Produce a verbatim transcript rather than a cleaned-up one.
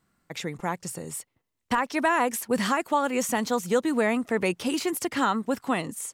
manufacturing practices. Pack your bags with high-quality essentials you'll be wearing for vacations to come with Quince.